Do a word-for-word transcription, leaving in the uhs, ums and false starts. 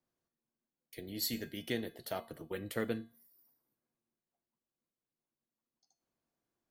Can you see the beacon at the top of the wind turbine?